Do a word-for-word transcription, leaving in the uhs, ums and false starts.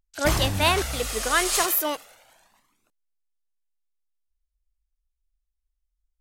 Rock F M, les plus grandes chansons.